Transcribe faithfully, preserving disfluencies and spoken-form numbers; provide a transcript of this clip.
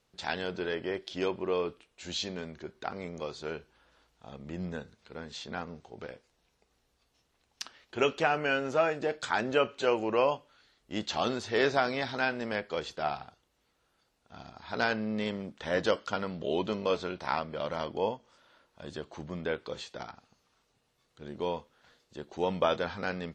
자녀들에게 기업으로 주시는 그 땅인 것을 믿는 그런 신앙 고백. 그렇게 하면서 이제 간접적으로 이 전 세상이 하나님의 것이다. 하나님 대적하는 모든 것을 다 멸하고 이제 구분될 것이다. 그리고 이제 구원받을 하나님